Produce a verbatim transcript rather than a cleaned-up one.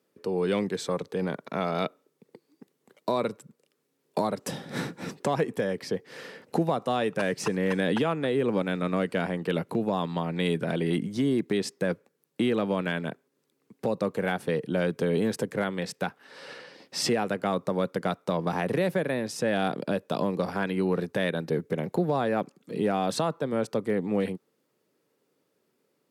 tuu jonkin sortin ää, art, art taiteeksi, kuvataiteeksi, niin Janne Ilvonen on oikea henkilö kuvaamaan niitä, eli j piste ilvonen photography löytyy Instagramista. Sieltä kautta voitte katsoa vähän referenssejä, että onko hän juuri teidän tyyppinen kuvaaja, ja saatte myös toki muihin